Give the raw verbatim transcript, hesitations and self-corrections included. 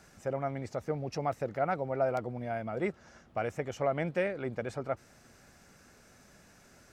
Será una administración mucho más cercana, como es la de la Comunidad de Madrid. Parece que solamente le interesa el transporte